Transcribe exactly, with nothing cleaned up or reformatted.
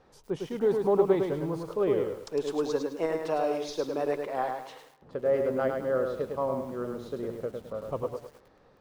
The shooter's motivation was clear. This was an anti-Semitic act. Today, the nightmare has hit home here in the city of Pittsburgh. Public